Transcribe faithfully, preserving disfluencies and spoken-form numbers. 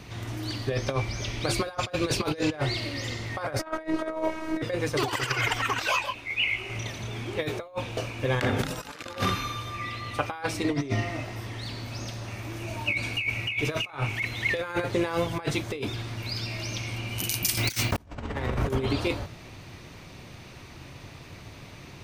Ito, mas malapad, mas maganda para sa akin, pero depende sa gusto. Ito, kailangan saka sinulid. Isa pa, kailangan natin ng magic tape. Ayan, ito, didikit.